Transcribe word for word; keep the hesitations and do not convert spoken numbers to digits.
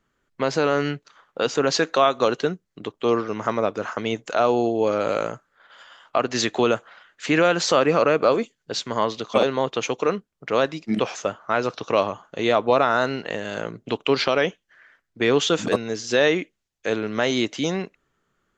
مثلا ثلاثية قواعد جارتن دكتور محمد عبد الحميد، او آه، ارض زيكولا. في رواية لسه قاريها قريب قوي اسمها أصدقاء الموتى شكرا. الرواية دي تحفة، عايزك تقرأها. هي عبارة عن آه، دكتور شرعي بيوصف ان ازاي الميتين